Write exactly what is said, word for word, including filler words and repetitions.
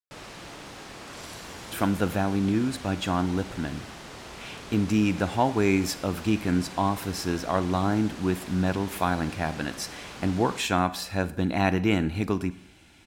From the Valley News by John Lipman. Indeed, the hallways of Geekin's offices are lined with metal filing cabinets, and workshops have been added in higgledy